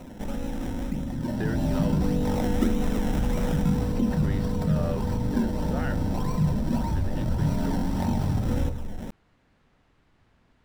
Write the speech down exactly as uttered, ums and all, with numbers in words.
there's no increase of the desire. There's an increase of